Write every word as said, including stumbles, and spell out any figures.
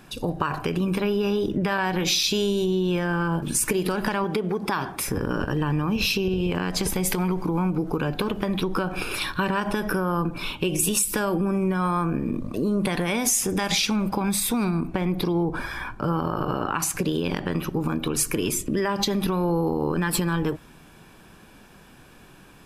o parte dintre ei, dar și uh, scriitori care au debutat uh, la noi și acesta este un lucru îmbucurător pentru că arată că există un uh, interes, dar și un consum pentru uh, a scrie, pentru cuvântul scris. La Centrul Național de